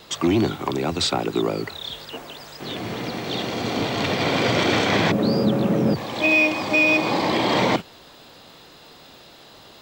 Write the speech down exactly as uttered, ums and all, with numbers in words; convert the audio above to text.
It's greener on the other side of the road.